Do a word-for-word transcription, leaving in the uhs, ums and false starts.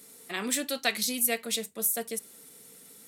A můžu to tak říct, jako že v podstatě